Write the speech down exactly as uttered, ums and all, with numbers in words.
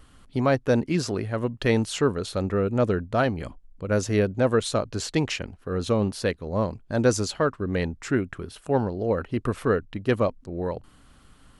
He might then easily have obtained service under another daimyo, but as he had never sought distinction for his own sake alone, and as his heart remained true to his former lord, he preferred to give up the world.